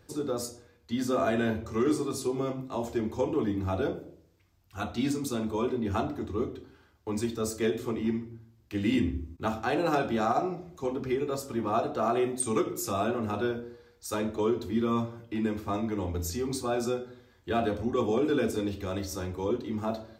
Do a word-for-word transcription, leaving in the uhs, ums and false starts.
Dass dieser eine größere Summe auf dem Konto liegen hatte, hat diesem sein Gold in die Hand gedrückt und sich das Geld von ihm geliehen. Nach eineinhalb Jahren konnte Peter das private Darlehen zurückzahlen und hatte sein Gold wieder in Empfang genommen. Beziehungsweise, ja, der Bruder wollte letztendlich gar nicht sein Gold. Ihm hat